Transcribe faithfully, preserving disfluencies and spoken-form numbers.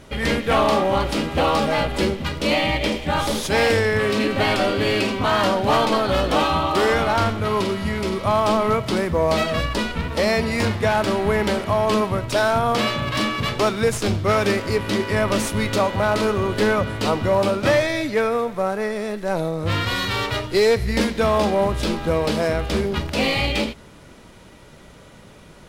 If you don't want to, don't have to get in trouble. Say you better leave my woman alone. Well, I know you are a playboy, and you've got women all over town. But listen, buddy, if you ever sweet talk my little girl, I'm gonna lay your body down. If you don't want, you don't have to.